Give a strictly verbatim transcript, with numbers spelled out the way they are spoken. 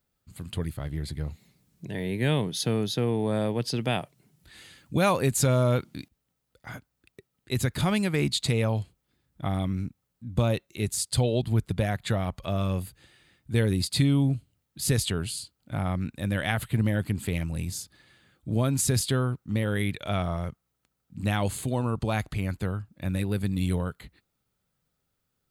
from twenty-five years ago. There you go. So, so uh, what's it about? Well, it's a it's a coming of age tale, um, but it's told with the backdrop of there are these two sisters, um, and they're African American families. One sister married uh, now former Black Panther, and they live in New York.